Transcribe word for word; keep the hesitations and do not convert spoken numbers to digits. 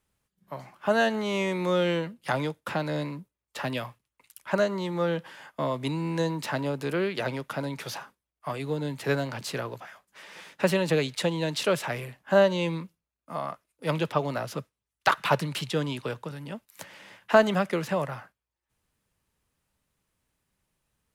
어, 하나님을 양육하는 자녀, 하나님을 어, 믿는 자녀들을 양육하는 교사, 어, 이거는 대단한 가치라고 봐요. 사실은 제가 이천이 년 칠월 사일 하나님 어, 영접하고 나서 딱 받은 비전이 이거였거든요. 하나님 학교를 세워라.